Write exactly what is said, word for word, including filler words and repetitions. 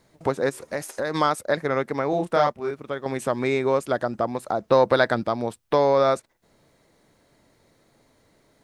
Pues es, es eh, más el género que me gusta, pude disfrutar con mis amigos, la cantamos a tope, la cantamos todas.